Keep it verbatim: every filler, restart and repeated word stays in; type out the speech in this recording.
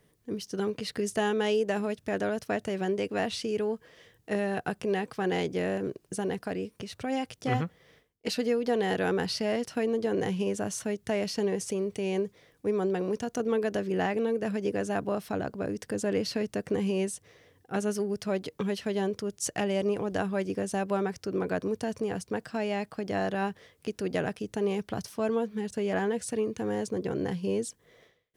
nem is tudom, kis küzdelmei, de hogy például ott volt egy vendégversíró, akinek van egy zenekari kis projektje, uh-huh. és hogy ő ugyanerről mesélt, hogy nagyon nehéz az, hogy teljesen őszintén úgymond megmutatod magad a világnak, de hogy igazából falakba ütközöl, és hogy tök nehéz az az út, hogy, hogy hogyan tudsz elérni oda, hogy igazából meg tud magad mutatni, azt meghallják, hogy arra ki tudj alakítani egy platformot, mert hogy jelenleg szerintem ez nagyon nehéz.